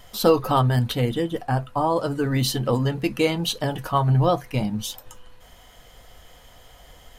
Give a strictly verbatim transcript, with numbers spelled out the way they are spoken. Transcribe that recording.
Also commentated at all of the recent Olympic Games and Commonwealth Games.